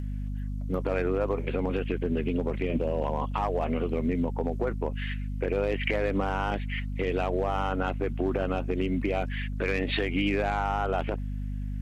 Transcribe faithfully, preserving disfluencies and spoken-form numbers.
no cabe duda, porque somos el setenta y cinco por ciento agua nosotros mismos como cuerpo, pero es que además el agua nace pura, nace limpia, pero enseguida las